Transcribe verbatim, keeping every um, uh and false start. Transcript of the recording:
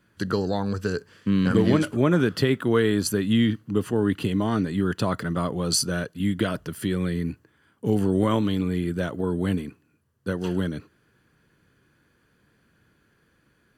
to go along with it. Mm. I mean, but one was, one of the takeaways that you before we came on that you were talking about was that you got the feeling overwhelmingly that we're winning, that we're winning.